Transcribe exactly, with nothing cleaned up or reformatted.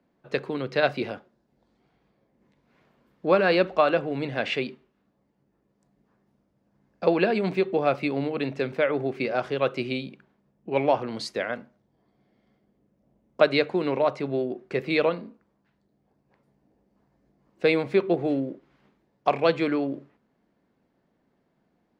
تكون تافهة ولا يبقى له منها شيء، أو لا ينفقها في أمور تنفعه في آخرته، والله المستعان. قد يكون الراتب كثيرا فينفقه الرجل